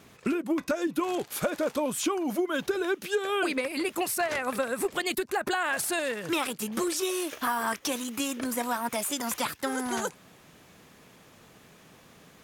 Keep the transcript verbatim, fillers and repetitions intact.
Les bouteilles d'eau, faites attention où vous mettez les pieds. Oui, mais les conserves, vous prenez toute la place. Mais arrêtez de bouger. Oh, quelle idée de nous avoir entassés dans ce carton.